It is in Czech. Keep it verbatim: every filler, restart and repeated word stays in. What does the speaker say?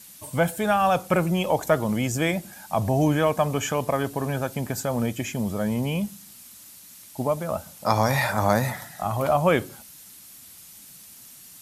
Ve finále první oktagon výzvy a bohužel tam došel pravděpodobně zatím ke svému nejtěžšímu zranění. Kuba Běle. Ahoj, ahoj. Ahoj, ahoj.